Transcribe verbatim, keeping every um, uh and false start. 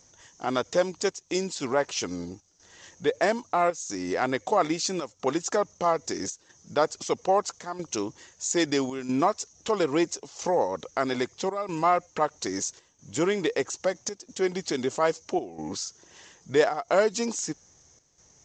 an attempted insurrection. The M R C and a coalition of political parties that support Kamto say they will not tolerate fraud and electoral malpractice during the expected twenty twenty-five polls. They are urging